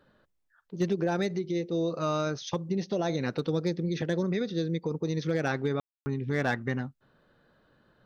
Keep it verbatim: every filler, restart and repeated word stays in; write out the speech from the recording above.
যেহেতু গ্রামের দিকে তো আহ সব জিনিস তো লাগে না, তো তোমাকে তুমি কি সেটা কোনো ভেবেছো যে তুমি কোন কোন জিনিসগুলোকে রাখবে বা কোন জিনিসগুলোকে রাখবে না?